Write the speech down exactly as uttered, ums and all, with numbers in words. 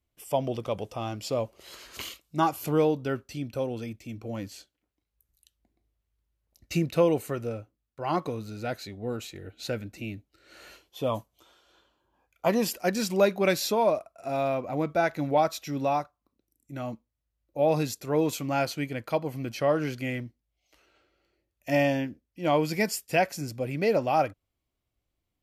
fumbled a couple times. So, not thrilled. Their team total is eighteen points. Team total for the Broncos is actually worse here, seventeen. So, I just I just like what I saw. Uh, I went back and watched Drew Lock, you know, all his throws from last week and a couple from the Chargers game. And, you know, it was against the Texans, but he made a lot of